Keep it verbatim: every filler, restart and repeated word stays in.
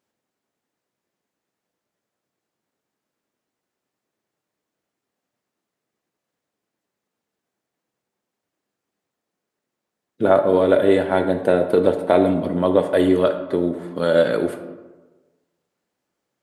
لا ولا أي حاجة، أنت تقدر تتعلم برمجة في أي وقت وفي, وفي